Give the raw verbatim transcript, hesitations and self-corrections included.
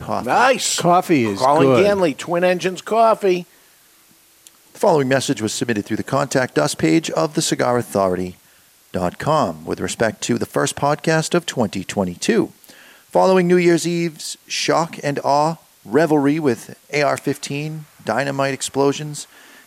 Coffee. Nice. Coffee is Colin good. Colin Ganley, Twin Engines Coffee. The following message was submitted through the Contact Us page of the cigar authority dot com with respect to the first podcast of twenty twenty-two. Following New Year's Eve's shock and awe revelry with A R fifteen, dynamite explosions,